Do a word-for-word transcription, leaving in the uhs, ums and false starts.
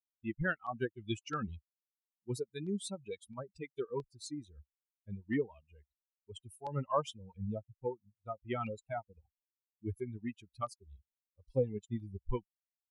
The apparent object of this journey was that the new subjects might take their oath to Caesar, and the real object was to form an arsenal in Jacopo d'Appiano's capital, within the reach of Tuscany, a plan which neither the Pope